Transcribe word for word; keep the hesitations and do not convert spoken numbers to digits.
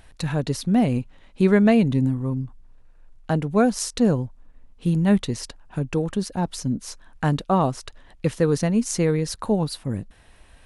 To her dismay, he remained in the room, and worse still, he noticed her daughter's absence and asked if there was any serious cause for it.